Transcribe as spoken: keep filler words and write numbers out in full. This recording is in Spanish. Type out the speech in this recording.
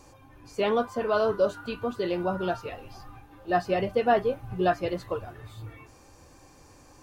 Se han observado dos tipos de lenguas glaciares: glaciares de valle y glaciares colgados.